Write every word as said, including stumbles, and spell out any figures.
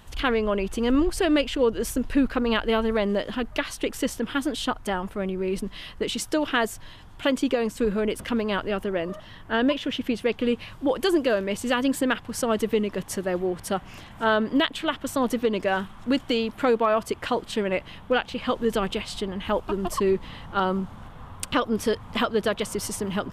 carrying on eating, and also make sure that there's some poo coming out the other end, that her gastric system hasn't shut down for any reason, that she still has plenty going through her and it's coming out the other end. Uh, make sure she feeds regularly. What doesn't go amiss is adding some apple cider vinegar to their water. Um, natural apple cider vinegar with the probiotic culture in it will actually help the digestion and help them to um, help them to help the digestive system and help them